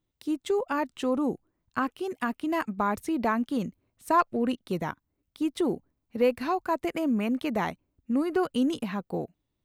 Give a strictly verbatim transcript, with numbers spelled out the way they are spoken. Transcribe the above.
ᱠᱤᱪᱩ ᱟᱨ ᱪᱳᱨᱩ ᱟᱹᱠᱤᱱ ᱟᱹᱠᱤᱱᱟᱜ ᱵᱟᱹᱲᱥᱤ ᱰᱟᱝ ᱠᱤᱱ ᱥᱟᱵ ᱩᱨᱤᱡ ᱠᱮᱫᱟ ᱾ ᱠᱤᱪᱩ ᱨᱮᱜᱷᱟᱣ ᱠᱟᱛᱮᱫ ᱮ ᱢᱮᱱ ᱠᱮᱫᱟᱭ, ᱱᱩᱭ ᱫᱚ ᱤᱧᱤᱡ ᱦᱟᱠᱩ ᱾